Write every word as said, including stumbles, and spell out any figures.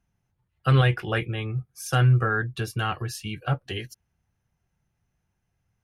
Unlike Lightning, Sunbird does not receive updates.